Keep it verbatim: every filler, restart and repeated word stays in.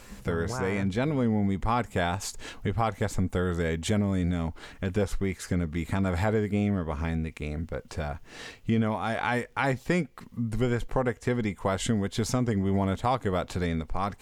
Thursday. Wow. And generally when we podcast, we podcast on Thursday. I generally know that this week's going to be kind of ahead of the game or behind the game. But, uh, you know, I, I, I think with this productivity question, which is something we want to talk about today in the podcast,